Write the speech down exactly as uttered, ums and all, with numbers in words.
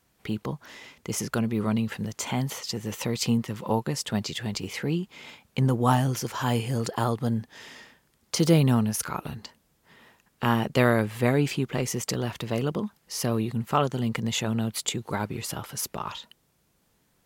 people. This is going to be running from the tenth to the thirteenth of August twenty twenty-three in the wilds of High-Hilled Alban, today known as Scotland. Uh, there are very few places still left available, so you can follow the link in the show notes to grab yourself a spot.